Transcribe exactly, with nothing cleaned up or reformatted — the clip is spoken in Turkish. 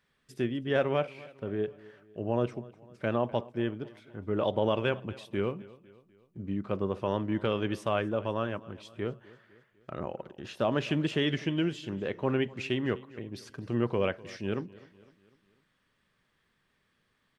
istediği bir yer var. Tabii o bana çok fena patlayabilir. Böyle adalarda yapmak istiyor. Büyük adada falan, büyük adada bir sahilde falan yapmak istiyor. Yani o- işte ama şimdi şeyi düşündüğümüz için şimdi ekonomik bir şeyim yok. Benim bir sıkıntım yok olarak düşünüyorum.